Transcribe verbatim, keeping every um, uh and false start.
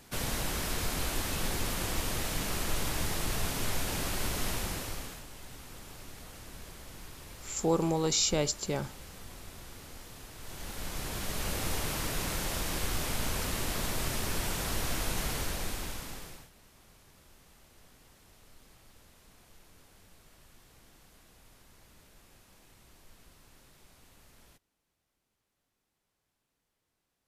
Формула счастья.